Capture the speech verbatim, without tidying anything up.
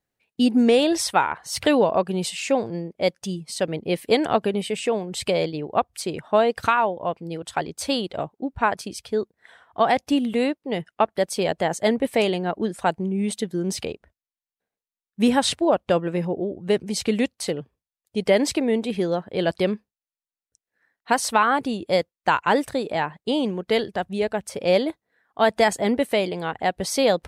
I et mailsvar skriver organisationen, at de som en F N-organisation skal leve op til høje krav om neutralitet og upartiskhed, og at de løbende opdaterer deres anbefalinger ud fra den nyeste videnskab. Vi har spurgt W H O, hvem vi skal lytte til. De danske myndigheder eller dem. Her svarer de, at der aldrig er én model, der virker til alle, og at deres anbefalinger er baseret